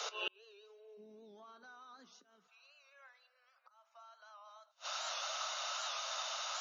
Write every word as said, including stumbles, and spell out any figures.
ولا شفيع أفلا